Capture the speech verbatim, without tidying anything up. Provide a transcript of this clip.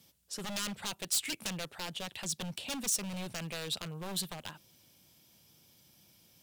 So the nonprofit Street Vendor Project has been canvassing the new vendors on Roosevelt Avenue.